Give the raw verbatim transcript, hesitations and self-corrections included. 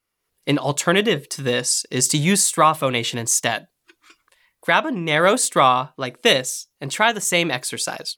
An alternative to this is to use straw phonation instead. Grab a narrow straw like this and try the same exercise.